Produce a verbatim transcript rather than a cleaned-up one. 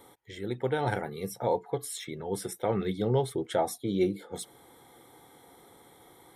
Žili podél hranic a obchod s Čínou se stal nedílnou součástí jejich hospodářství.